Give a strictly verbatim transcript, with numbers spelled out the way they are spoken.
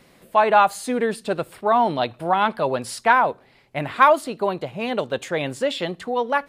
fight off suitors to the throne like Bronco and Scout? And how's he going to handle the transition to elect